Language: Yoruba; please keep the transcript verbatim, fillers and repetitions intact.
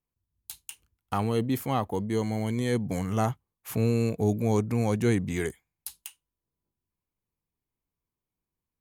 Àwọn ẹbí fún àkọ́bí ọmọ wọn ní ẹ̀bùn ńlá fún ogún ọdún ọjọ́ ìbí rẹ̀.